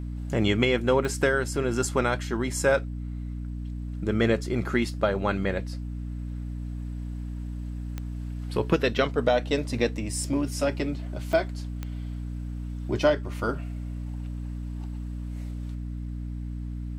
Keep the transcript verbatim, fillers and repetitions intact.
And you may have noticed there, as soon as this one actually reset, the minutes increased by one minute. So I'll put that jumper back in to get the smooth second effect, which I prefer.